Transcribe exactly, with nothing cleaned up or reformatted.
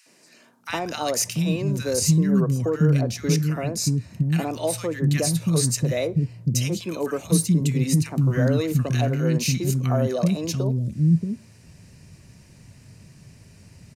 I'm Alex Kane, the senior reporter at Jewish Currents, and I'm also your guest host today, taking over hosting duties temporarily from editor-in-chief Ariel Angel.